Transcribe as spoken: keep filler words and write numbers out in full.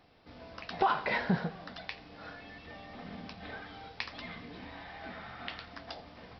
Fuck!